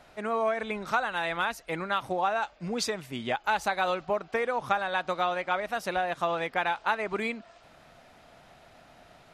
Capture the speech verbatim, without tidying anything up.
De nuevo Erling Haaland, además, en una jugada muy sencilla. Ha sacado el portero, Haaland la ha tocado de cabeza, se la ha dejado de cara a De Bruyne.